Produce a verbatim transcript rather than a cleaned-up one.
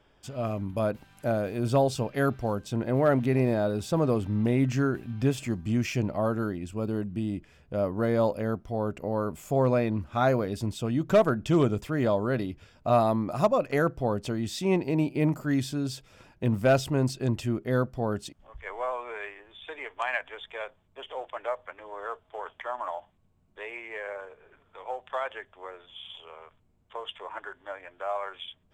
Um, but uh, it was also airports. And, and where I'm getting at is some of those major distribution arteries, whether it be uh, rail, airport, or four-lane highways. And so you covered two of the three already. Um, how about airports? Are you seeing any increases, investments into airports? Okay, well, the city of Minot just got just opened up a new airport terminal. They uh, the whole project was uh, close to one hundred million dollars.